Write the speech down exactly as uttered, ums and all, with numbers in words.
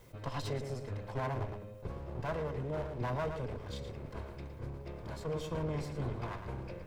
と走り続けて困らない、誰よりも長い距離を走っていた。それを証明するには